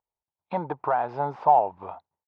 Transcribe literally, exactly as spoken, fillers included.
in the presence of.